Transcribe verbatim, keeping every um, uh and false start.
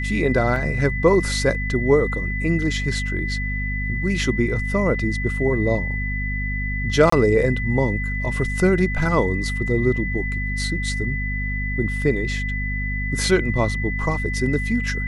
She and I have both set to work on English histories, and we shall be authorities before long. Jolly and Monk offer thirty pounds for the little book if it suits them, when finished, with certain possible profits in the future.